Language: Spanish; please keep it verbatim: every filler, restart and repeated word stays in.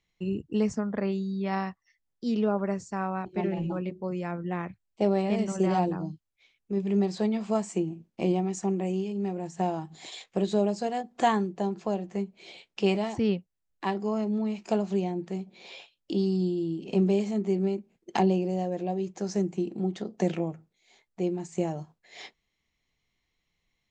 él le sonreía y lo abrazaba, No, pero no, él no no. le podía hablar, Te voy a él no le decir hablaba. algo. Mi primer sueño fue así. Ella me sonreía y me abrazaba, pero su abrazo era tan, tan fuerte que era Sí, algo de muy escalofriante y en vez de sentirme alegre de haberla visto, sentí mucho terror, demasiado.